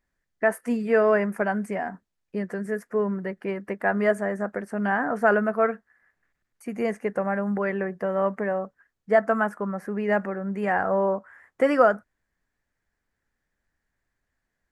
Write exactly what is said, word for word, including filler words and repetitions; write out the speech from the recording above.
castillo en Francia. Y entonces, pum, de que te cambias a esa persona. O sea, a lo mejor sí tienes que tomar un vuelo y todo, pero ya tomas como su vida por un día. O te digo,